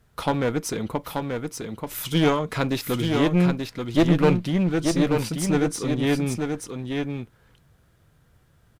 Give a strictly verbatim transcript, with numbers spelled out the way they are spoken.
kaum mehr Witze im Kopf, kaum mehr Witze im Kopf. Früher kannte ich, glaube ich, jeden, kannte ich, glaube ich, jeden Blondinenwitz, jeden Blondinenwitz und jeden Witz und jeden und jeden